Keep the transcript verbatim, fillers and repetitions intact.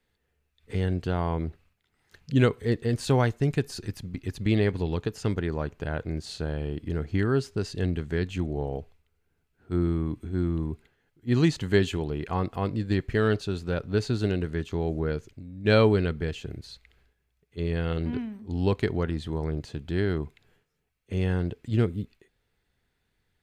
And, um, you know, it, and so I think it's, it's, it's being able to look at somebody like that and say, you know, here is this individual who, who, at least visually, on, on the appearances, that this is an individual with no inhibitions, and mm. look at what he's willing to do. And, you know,